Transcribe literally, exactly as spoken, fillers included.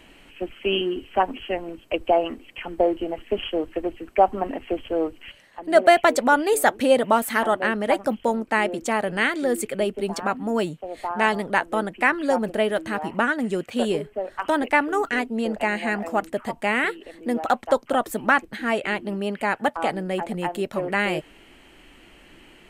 foresee sanctions against Cambodian officials. So this is government officials. នៅពេលបច្ចុប្បន្ននេះសភារបស់សហរដ្ឋអាមេរិកកំពុងតែពិចារណាលើសេចក្តីព្រាងច្បាប់មួយដែលនឹងដាក់ទណ្ឌកម្មលើមន្ត្រីរដ្ឋាភិបាលនិងយោធាទណ្ឌកម្មនោះអាចមានការហាមឃាត់ទិដ្ឋាការនិងផ្អឹបផ្ទុកទ្រព្យសម្បត្តិហើយអាចនឹងមានការបិទគណនីធនាគារផងដែរ